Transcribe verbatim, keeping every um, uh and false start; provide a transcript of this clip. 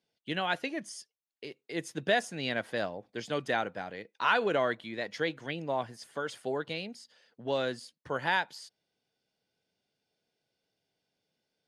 You know, I think it's it, it's the best in the N F L. There's no doubt about it. I would argue that Dre Greenlaw, his first four games, was perhaps